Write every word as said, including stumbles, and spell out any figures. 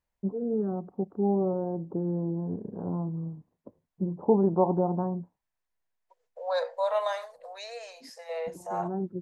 Oui, à propos euh, de, euh, du trouble borderline. Ouais, borderline, oui, c'est ça. Borderline,